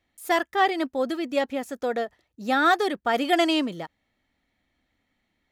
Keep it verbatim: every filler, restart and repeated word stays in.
സർക്കാരിന് പൊതുവിദ്യാഭ്യാസത്തോട് യാതൊരു പരിഗണനയും ഇല്ല.